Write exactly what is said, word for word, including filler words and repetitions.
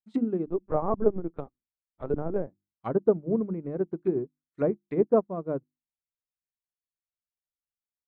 இன்ஜின்ல ஏதோ ப்ராப்ளம் இருக்காம். அதனால அடுத்த மூணு மணி நேரத்துக்கு ஃப்ளைட் டேக் ஆஃப் ஆகாது.